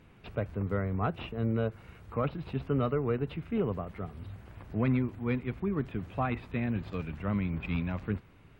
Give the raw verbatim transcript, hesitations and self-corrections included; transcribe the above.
respect them very much, and uh, of course it's just another way that you feel about drums. When you, when, if we were to apply standards, though, to drumming, Gene, now for